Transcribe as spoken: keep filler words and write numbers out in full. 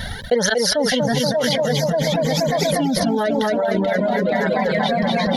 It is a social